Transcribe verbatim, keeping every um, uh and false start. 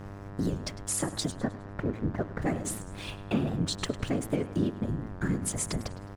Yet such is the prudent of grace, and to place their evening, I insisted,